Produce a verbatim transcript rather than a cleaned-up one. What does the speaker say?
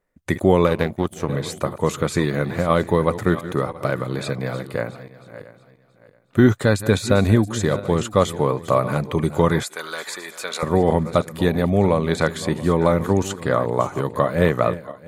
kuolleiden kutsumista, koska siihen he aikoivat ryhtyä päivällisen jälkeen. Pyyhkäistessään hiuksia pois kasvoiltaan hän tuli koristelleeksi itsensä ruohonpätkien ja mullan lisäksi jollain ruskealla, joka ei välttämättä